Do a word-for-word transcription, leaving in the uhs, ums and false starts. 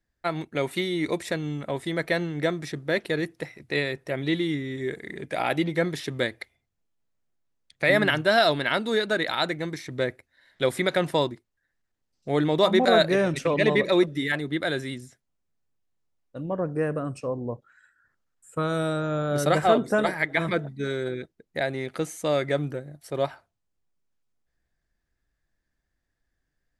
لو في اوبشن او في مكان جنب شباك، يا ريت تح- ت- تعملي لي تقعديني جنب الشباك. فهي من مم. عندها او من عنده يقدر يقعدك جنب الشباك لو في مكان فاضي. والموضوع المرة بيبقى الجاية إن في شاء الغالب الله بيبقى بقى. ودي يعني، وبيبقى لذيذ. المرة الجاية بقى إن شاء الله. بصراحة فدخلت بصراحة أنا حاج آه. احمد، آه، يعني قصة جامدة بصراحة.